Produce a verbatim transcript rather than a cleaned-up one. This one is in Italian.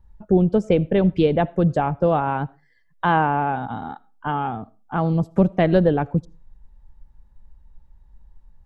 appunto sempre un piede appoggiato a, a, a, a uno sportello della cucina.